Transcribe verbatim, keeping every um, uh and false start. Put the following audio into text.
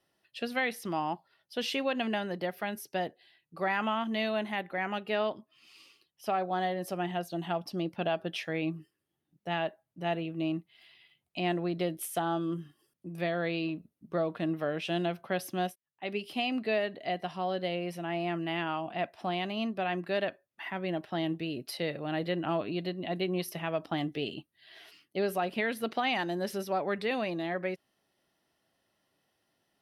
She was very small, so she wouldn't have known the difference, but grandma knew and had grandma guilt. So I wanted, and so my husband helped me put up a tree that that evening. And we did some very broken version of Christmas. I became good at the holidays, and I am now at planning, but I'm good at having a plan B too. And I didn't, oh, you didn't, I didn't used to have a plan B. It was like, here's the plan, and this is what we're doing. And everybody,